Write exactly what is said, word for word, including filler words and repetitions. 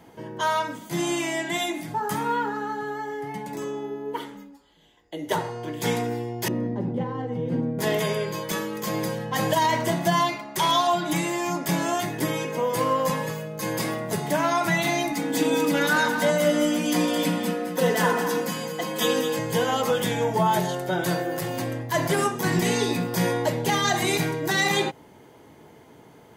I'm feeling fine, and I believe I got it made. I'd like to thank all you good people for coming to my aid. But I, a D W Washburn, I do believe